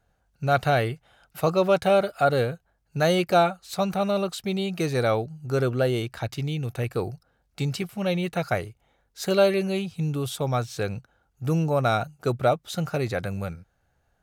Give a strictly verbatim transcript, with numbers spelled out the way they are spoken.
नाथाय भगवथर आरो नायिका संतानालक्ष्मीनि गेजेराव गोरोबलायै खाथिनि नुथायखौ दिन्थिफुंनायनि थाखाय सोलायरोङै हिन्दू समाजजों डूंगनआ गोब्राब सोंखारिजादोंमोन।